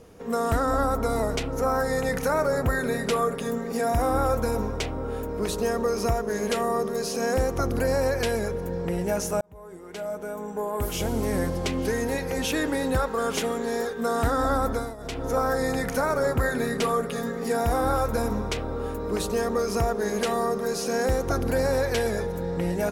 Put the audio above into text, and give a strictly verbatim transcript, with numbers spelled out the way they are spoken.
Надо, твои нектары были горьким ядом. Пусть небо заберет весь этот бред. Меня с тобою рядом больше нет. Ты не ищи меня, прошу, не надо. Твои нектары были горьким ядом. Пусть небо заберет весь этот бред. Меня